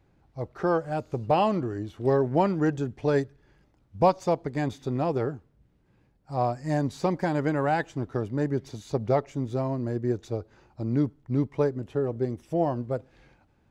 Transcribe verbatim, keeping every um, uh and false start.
occur at the boundaries where one rigid plate butts up against another uh, and some kind of interaction occurs. Maybe it's a subduction zone, maybe it's a, a new, new plate material being formed, but